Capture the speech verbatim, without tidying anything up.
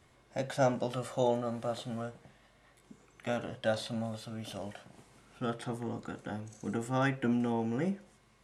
examples of whole numbers and we'll get a decimal as a result. So let's have a look at them. We'll divide them normally.